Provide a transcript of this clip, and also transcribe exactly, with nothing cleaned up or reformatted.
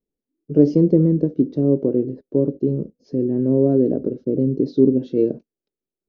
Recientemente ha fichado por el Sporting Celanova de la Preferente Sur gallega.